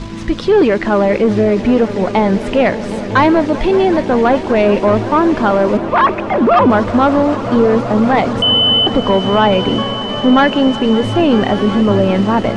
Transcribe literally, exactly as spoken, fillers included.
This peculiar color is very beautiful and scarce. I am of opinion that the light gray or fawn color with black and well-marked muzzle, ears, and legs, typical variety, the markings being the same as the Himalayan rabbit.